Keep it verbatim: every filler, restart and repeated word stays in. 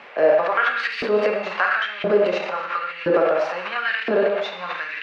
Po powyższych sytuacjach będzie taka, że nie będzie się prawdopodobnie debata w Sejmie, ale referendum się nie odbędzie.